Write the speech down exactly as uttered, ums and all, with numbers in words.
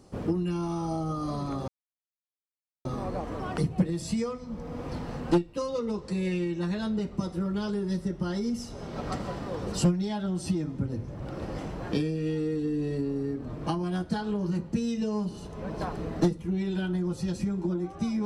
una expresión de todo lo que las grandes patronales de este país soñaron siempre. Eh, abaratar los despidos, destruir la negociación colectiva.